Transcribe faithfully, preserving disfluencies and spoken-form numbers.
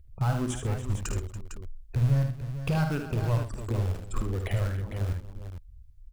I was grateful too, and then gathered the wealth of gold we were carrying away.